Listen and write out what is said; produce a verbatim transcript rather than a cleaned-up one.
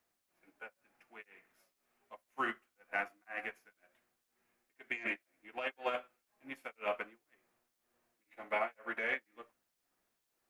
infested twigs, a fruit that has maggots in it. It could be anything. You label it, and you set it up, and you wait. You come by every day, and you look